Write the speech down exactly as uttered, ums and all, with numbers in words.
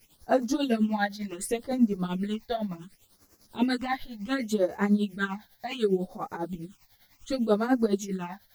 Edzo le mɔa dzi le sekendi mamlɛtɔ me. Amegaxi ge dze anyigba eye wòxɔ abi. Tso gbe ma gbe dzi la,